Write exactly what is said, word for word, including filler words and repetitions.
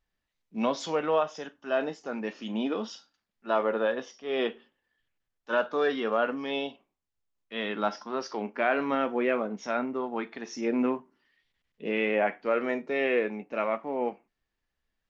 No suelo hacer planes tan definidos. La verdad es que trato de llevarme eh, las cosas con calma, voy avanzando, voy creciendo. Eh, actualmente en mi trabajo